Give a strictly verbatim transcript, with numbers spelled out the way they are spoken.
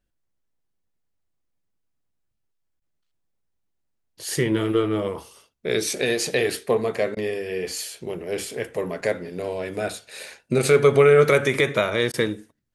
Sí, no, no, no. Es, es, es Paul McCartney, es, bueno, es, es Paul McCartney, no hay más. No se le puede poner otra etiqueta, es él.